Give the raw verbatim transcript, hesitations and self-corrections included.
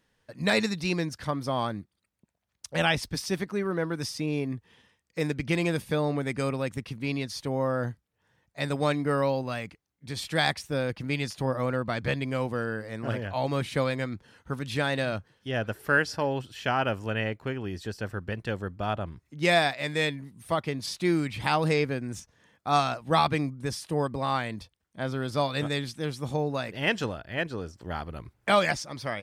Night of the Demons comes on, and I specifically remember the scene in the beginning of the film where they go to like the convenience store, and the one girl like distracts the convenience store owner by bending over and like oh, yeah. almost showing him her vagina. Yeah, the first whole shot of Linnea Quigley is just of her bent over bottom. Yeah, and then fucking stooge Hal Havens uh, robbing this store blind as a result. And there's there's the whole like Angela. Angela's robbing him. Oh yes, I'm sorry.